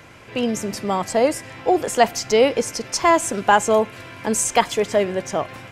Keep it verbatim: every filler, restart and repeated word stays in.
Beans and tomatoes. All that's left to do is to tear some basil and scatter it over the top.